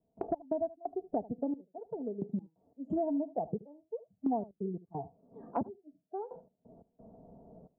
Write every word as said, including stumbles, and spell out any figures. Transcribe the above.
अगर अपना फिर कैपिटल लेटर पहले लिखना है, इसलिए हमने कैपिटल से स्मॉल टी लिखा है। अब इसका